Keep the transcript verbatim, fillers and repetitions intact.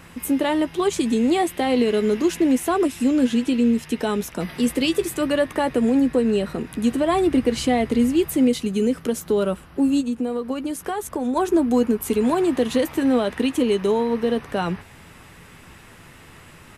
На центральной площади не оставили равнодушными самых юных жителей Нефтекамска. И строительство городка тому не помеха. Детвора не прекращает резвиться меж ледяных просторов. Увидеть новогоднюю сказку можно будет на церемонии торжественного открытия ледового городка.